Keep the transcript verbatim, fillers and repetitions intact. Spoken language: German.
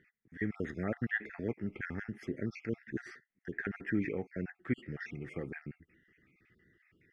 Wem das Rasen der Karotten per Hand zu anstrengend ist, der kann natürlich auch eine Küchenmaschine verwenden.